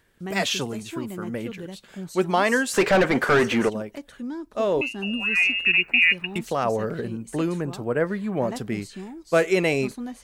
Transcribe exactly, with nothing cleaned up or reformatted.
especially true for majors. With minors, they kind of encourage you to like, oh, be flower and bloom into whatever you want to be, but in a